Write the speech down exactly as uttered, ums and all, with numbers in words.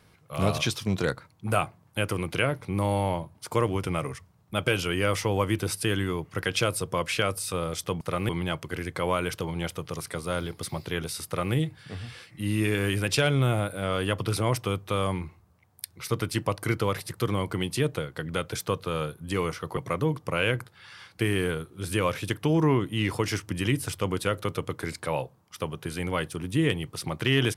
Но а, это чисто внутряк. Да, это внутряк, но скоро будет и наружу. Опять же, я шел в Авито с целью прокачаться, пообщаться, чтобы стороны меня покритиковали, чтобы мне что-то рассказали, посмотрели со стороны. Uh-huh. И изначально э, я подразумевал, что это что-то типа открытого архитектурного комитета, когда ты что-то делаешь, какой продукт, проект, ты сделал архитектуру и хочешь поделиться, чтобы тебя кто-то покритиковал, чтобы ты заинвайтил людей, они посмотрели,